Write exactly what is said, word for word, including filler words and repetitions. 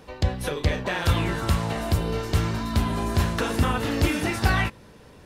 So get down.